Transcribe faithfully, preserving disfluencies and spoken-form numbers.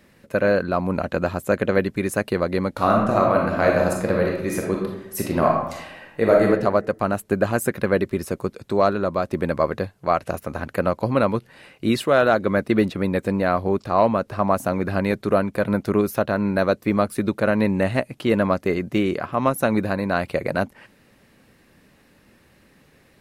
තර ළමුන් අට දහසකට වැඩි පිරිසක්, ඒ වගේම කාන්තාවන් හය දහසකට වැඩි පිරිසකුත් සිටිනවා. ඒ වගේම තවත් පනස් දෙදහසකට වැඩි පිරිසකුත් තුවාල ලබා තිබෙන බවට වාර්තා සඳහන් කරනවා. කොහොම නමුත් ඊශ්‍රායල අගමැති බෙන්ජමින් නෙතන්යාහු තවමත් හමාස් සංවිධානය තුරන් කරන තුරු සටන් නැවැත්වීමක් සිදු කරන්නේ නැහැ කියන මතයේදී හමාස් සංවිධානයේ නායකයා ගැනත්